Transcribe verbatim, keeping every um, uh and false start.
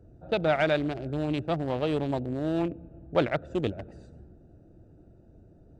تبع على المأذون فهو غير مضمون، والعكس بالعكس.